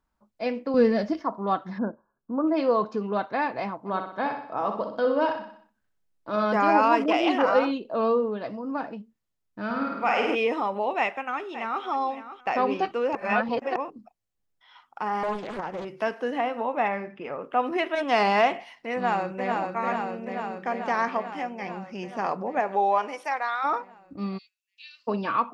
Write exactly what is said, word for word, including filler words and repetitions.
Em tôi lại thích học luật. Muốn thi vào trường luật á, đại học luật á, ở quận tư á. Ờ, chứ Trời không có ơi, muốn vậy thi vô hả? y. Ừ, lại muốn vậy. Đó. Vậy thì hồi bố bà có nói gì nó không? Tại Không, vì thích tôi thấy mà bố, hết thích. bố à vậy hả? Thì tôi tôi thấy bố bà kiểu tâm huyết với nghề ấy, nên là Ừ, nếu mà con nếu mà con trai học theo ngành thì sợ bố bà buồn hay sao đó. ừ. Hồi nhỏ